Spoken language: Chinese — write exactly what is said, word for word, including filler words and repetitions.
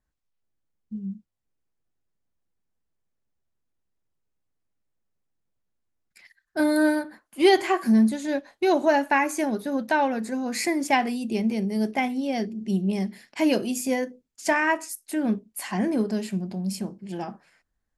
嗯。嗯，因为它可能就是因为我后来发现我最后倒了之后，剩下的一点点那个蛋液里面，它有一些渣这种残留的什么东西，我不知道。